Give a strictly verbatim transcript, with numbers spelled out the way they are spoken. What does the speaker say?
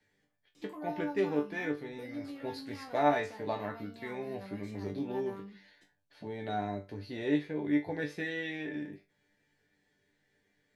Tipo, completei o roteiro, fui nos pontos principais, fui lá no Arco do Triunfo, fui no Museu do Louvre, fui na Torre Eiffel e comecei